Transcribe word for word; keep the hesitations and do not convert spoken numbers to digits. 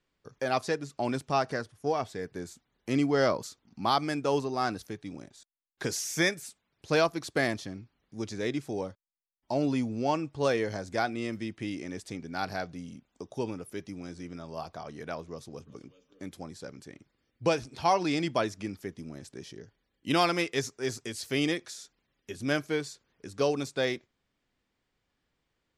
and I've said this on this podcast before, I've said this anywhere else, my Mendoza line is fifty wins. Because since playoff expansion, which is eighty-four, only one player has gotten the M V P, and his team did not have the equivalent of fifty wins even in a lockout year. That was Russell Westbrook in twenty seventeen. But hardly anybody's getting fifty wins this year. You know what I mean? It's it's it's Phoenix, it's Memphis, it's Golden State.